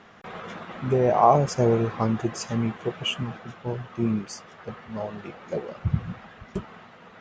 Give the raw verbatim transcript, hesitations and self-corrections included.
There are several hundred semi-professional football teams at non-league level.